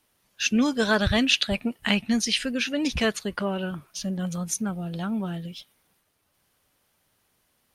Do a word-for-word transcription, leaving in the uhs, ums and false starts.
Schnurgerade Rennstrecken eignen sich für Geschwindigkeitsrekorde, sind ansonsten aber langweilig.